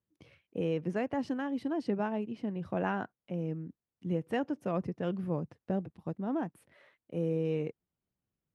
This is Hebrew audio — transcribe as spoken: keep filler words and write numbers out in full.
וזו הייתה השנה הראשונה שבה ראיתי שאני יכולה לייצר תוצאות יותר גבוהות, בהרבה פחות מאמץ.